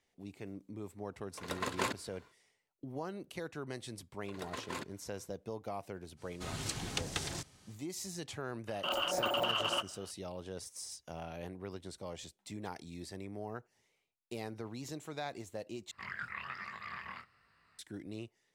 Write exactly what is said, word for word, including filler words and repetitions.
we can move more towards the end of the episode. One character mentions brainwashing and says that Bill Gothard is brainwashing people. This is a term that psychologists and sociologists uh, and religion scholars just do not use anymore. And the reason for that is that it scrutiny